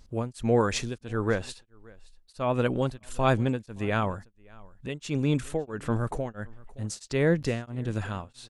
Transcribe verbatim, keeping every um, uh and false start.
Once more she lifted her wrist, saw that it wanted five minutes of the hour. Then she leaned forward from her corner and stared down into the house.